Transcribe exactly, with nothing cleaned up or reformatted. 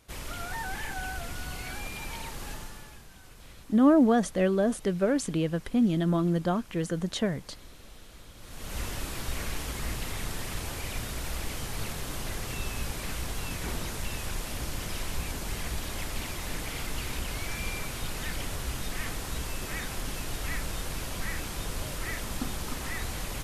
Nor was there less diversity of opinion among the doctors of the church.